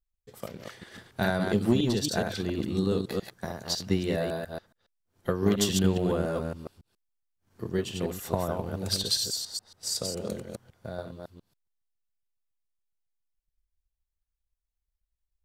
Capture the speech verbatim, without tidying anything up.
Um, if we just actually look at the uh, original um, original file, and let's just solo. Um,